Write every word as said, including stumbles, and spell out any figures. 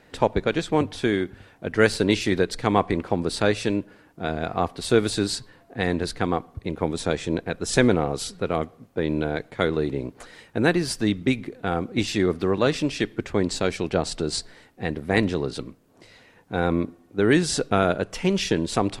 topic. I just want to address an issue that's come up in conversation uh, after services and has come up in conversation at the seminars that I've been uh, co-leading. And that is the big um, issue of the relationship between social justice and evangelism. Um, there is uh, a tension sometimes